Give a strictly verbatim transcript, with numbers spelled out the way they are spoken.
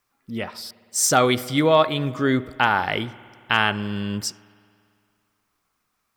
Yes. So if you are in Group A and